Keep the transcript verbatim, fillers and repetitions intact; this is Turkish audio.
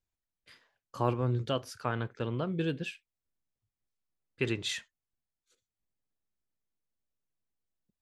Karbonhidrat kaynaklarından biridir. Pirinç.